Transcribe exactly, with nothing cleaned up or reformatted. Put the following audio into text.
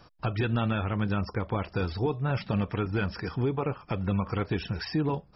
Аб'яднаная грамадзянская партыя згодная, што на прэзідэнцкіх выбарах ад дэмакратычных сілаў